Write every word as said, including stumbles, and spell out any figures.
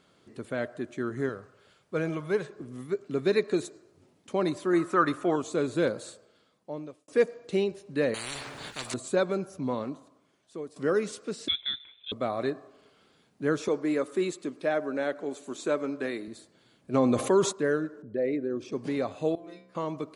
the fact that you're here. But in Levit- Leviticus twenty-three thirty-four says this, on the fifteenth day of the seventh month, so it's very specific about it, there shall be a feast of tabernacles for seven days. And on the first day there shall be a holy convocation